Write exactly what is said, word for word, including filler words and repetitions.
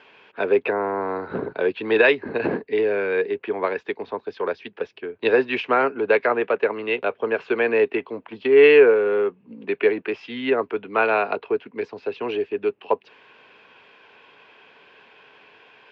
avec un avec une médaille et euh, et puis on va rester concentré sur la suite parce que il reste du chemin. Le Dakar n'est pas terminé. La première semaine a été compliquée, euh, des péripéties, un peu de mal à, à trouver toutes mes sensations. J'ai fait deux trois petits